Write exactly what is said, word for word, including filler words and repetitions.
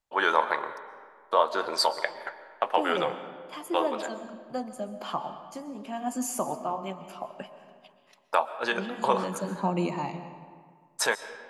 我有一种很，对啊，就是很爽的感觉。他跑步有一种，对，他是认真认真跑，就是你看他是手刀那样跑的。对啊，而且我觉得男生好厉害。这